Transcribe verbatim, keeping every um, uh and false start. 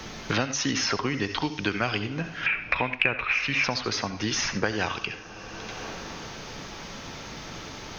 vingt-six rue des Troupes de Marine, trente-quatre six cent soixante-dix Baillargues